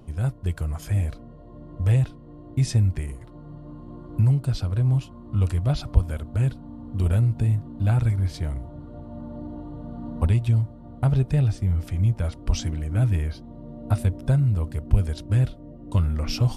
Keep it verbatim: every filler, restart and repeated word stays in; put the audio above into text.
de conocer, ver y sentir. Nunca sabremos lo que vas a poder ver durante la regresión. Por ello, ábrete a las infinitas posibilidades, aceptando que puedes ver con los ojos